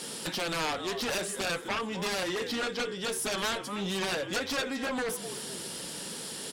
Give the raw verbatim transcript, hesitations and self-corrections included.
کنار، یکی استعفا میده، یکی یه جا دیگه سمت میگیره، یکی دیگه مص...